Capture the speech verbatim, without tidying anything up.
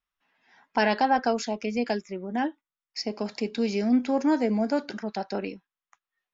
Para cada causa que llegue al tribunal, se constituye un turno de modo rotatorio.